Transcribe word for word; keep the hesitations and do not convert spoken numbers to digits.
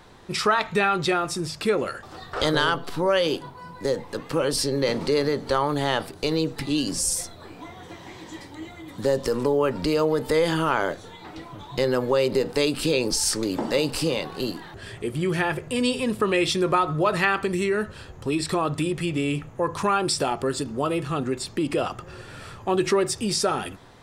track down Johnson's killer. And I pray that the person that did it don't have any peace. That the Lord deal with their heart in a way that they can't sleep, they can't eat. If you have any information about what happened here, please call D P D or Crime Stoppers at one eight hundred speak up. On Detroit's East Side,